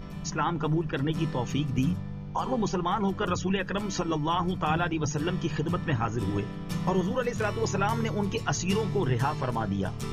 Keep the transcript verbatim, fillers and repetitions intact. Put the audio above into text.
इस्लाम कबूल करने की तौफीक दी और वो मुसलमान होकर रसूल अकरम सल्लल्लाहु ताला अलैहि वसल्लम की खिदमत में हाजिर हुए और हुजूर अलैहिस्सलातु वस्सलाम ने उनके असीरों को रिहा फरमा दिया।